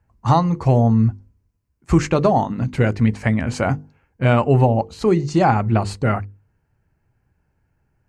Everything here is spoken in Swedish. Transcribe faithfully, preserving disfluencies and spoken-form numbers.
Han kom första dagen, tror jag, till mitt fängelse och var så jävla stök.